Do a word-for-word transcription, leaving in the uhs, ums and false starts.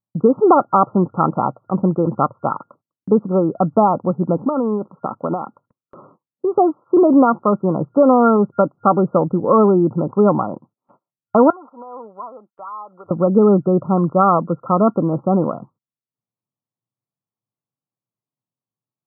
Jason bought options contracts on some GameStop stock, basically a bet where he'd make money if the stock went up. He says he made enough for a few nice dinners, but probably sold too early to make real money. I wanted to know why a dad with a regular daytime job was caught up in this anyway.